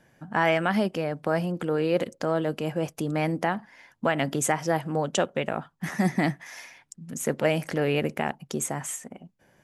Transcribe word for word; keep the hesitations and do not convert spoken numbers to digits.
Además de que puedes incluir todo lo que es vestimenta, bueno, quizás ya es mucho, pero se puede incluir ca- quizás.